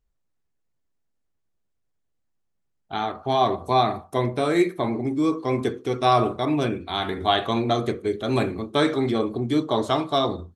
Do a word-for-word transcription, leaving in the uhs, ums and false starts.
À, khoan khoan, con tới phòng công chúa con chụp cho tao một tấm hình. À, điện thoại con đâu chụp được tấm hình, con tới con giường công chúa còn sống không?